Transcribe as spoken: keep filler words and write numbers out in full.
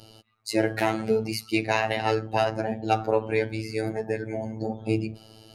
cercando di spiegare al padre la propria visione del mondo e di